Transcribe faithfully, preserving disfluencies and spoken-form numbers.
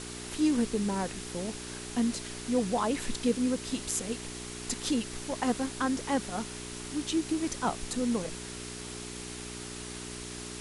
Few had been married before, and your wife had given you a keepsake, to keep for ever and ever. Would you give it up to a lawyer?